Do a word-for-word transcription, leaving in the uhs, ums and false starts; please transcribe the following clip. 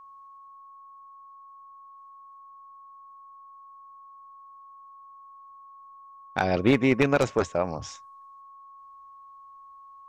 A ver, di, di, di una respuesta, vamos.